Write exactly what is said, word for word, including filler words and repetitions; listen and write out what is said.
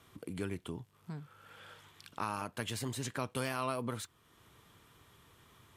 igelitu. Hmm. A takže jsem si říkal, to je ale obrovský